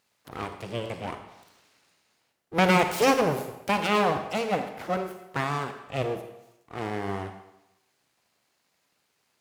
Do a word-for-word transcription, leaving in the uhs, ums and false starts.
Det hele der. Men uh, kirken, den er jo ikke kun bare en, uh,